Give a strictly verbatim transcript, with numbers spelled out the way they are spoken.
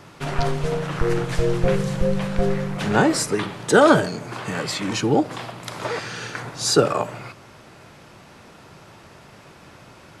Nicely done, as usual. So,